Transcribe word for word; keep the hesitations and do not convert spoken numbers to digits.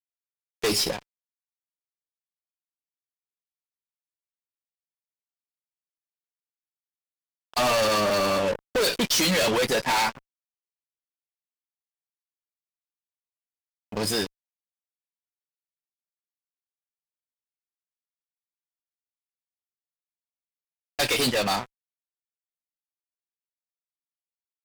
背起来。呃，会有一群人围着他，不是，要给 hint 吗？